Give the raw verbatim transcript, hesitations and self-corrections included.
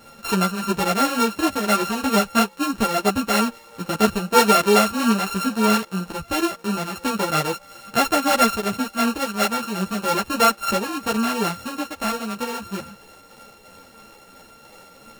que las visitarán los trece grados Santiago, quince en la capital y catorce en Cuellar. Las mínimas se sitúan entre cero y menos cinco grados. A estas horas se registran tres grados en el centro de la ciudad, según informa la Agencia Estatal de Meteorología.